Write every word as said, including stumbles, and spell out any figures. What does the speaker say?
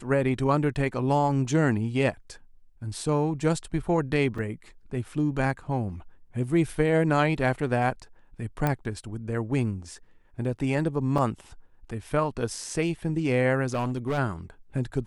ready to undertake a long journey yet. And so, just before daybreak, they flew back home. Every fair night after that, they practiced with their wings, and at the end of a month, they felt as safe in the air as on the ground, and could